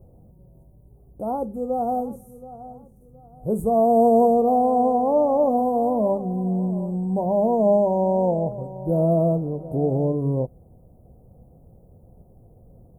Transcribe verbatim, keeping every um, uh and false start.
قدرش هزاران ماه در قرآن